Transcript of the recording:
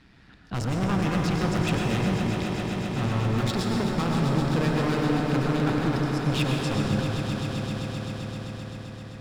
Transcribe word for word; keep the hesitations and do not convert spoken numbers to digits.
A zmíním vám jeden příklad za všechny. Našli jsme teď pár lidí, které dělají takzvaný aktivistický short selling.